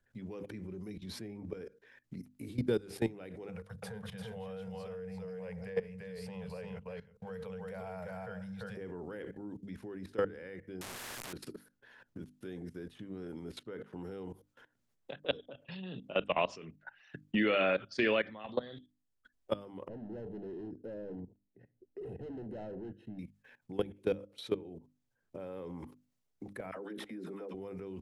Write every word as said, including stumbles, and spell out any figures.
you want people to make you sing, but he, he doesn't seem like one of the pretentious ones or anything like that. He just seems like like a regular guy. I heard he used to have a rap group before he started acting. The, the things that you wouldn't expect from him. That's awesome. You uh, so you like Mobland? Um, I'm loving it. Um, him and Guy Ritchie linked up, so um, Guy Ritchie is another one of those